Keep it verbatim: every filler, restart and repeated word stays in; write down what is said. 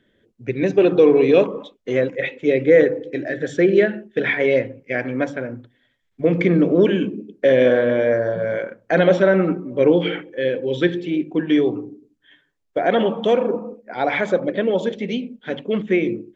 بالنسبة للضروريات هي الاحتياجات الأساسية في الحياة. يعني مثلا ممكن نقول آه، أنا مثلا بروح آه، وظيفتي كل يوم، فأنا مضطر على حسب مكان وظيفتي دي هتكون فين.